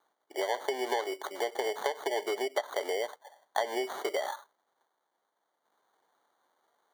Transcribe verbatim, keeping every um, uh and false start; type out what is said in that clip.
Les renseignements les plus intéressants seront donnés par sa mère, Agnès Sédar.